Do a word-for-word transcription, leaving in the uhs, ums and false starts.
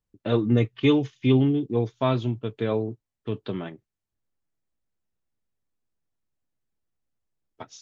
Ele- naquele filme ele faz um papel todo tamanho. Pá,